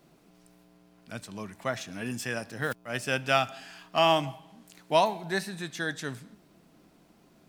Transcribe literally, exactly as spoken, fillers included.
That's a loaded question. I didn't say that to her. I said, uh, um, well, this is a church of